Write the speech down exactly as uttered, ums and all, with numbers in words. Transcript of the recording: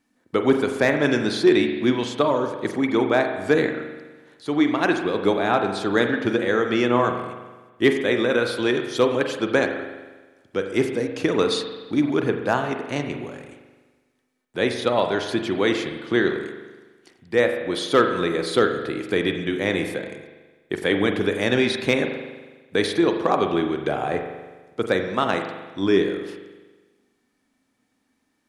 But with the famine in the city, we will starve if we go back there. So we might as well go out and surrender to the Aramean army. If they let us live, so much the better. But if they kill us, we would have died anyway." They saw their situation clearly. Death was certainly a certainty if they didn't do anything. If they went to the enemy's camp, they still probably would die, but they might live.